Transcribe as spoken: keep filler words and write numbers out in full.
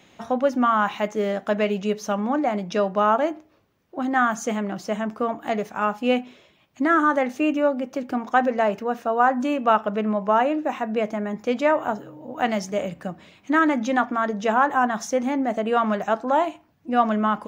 خبز ما حد قبل يجيب صمون لأن الجو بارد. وهنا سهمنا وسهمكم ألف عافية. هنا هذا الفيديو قلت لكم قبل لا يتوفى والدي باقي بالموبايل، فحبيت أمنتجه وأنزله لكم. هنا الجنط مال الجهال أنا أغسلهن مثل يوم العطلة، يوم الماكو